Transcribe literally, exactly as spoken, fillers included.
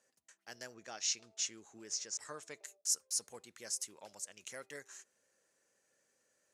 And then we got Xingqiu, who is just perfect support D P S to almost any character.